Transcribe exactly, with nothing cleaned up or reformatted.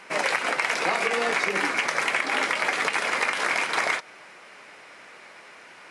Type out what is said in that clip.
Dobry wieczór.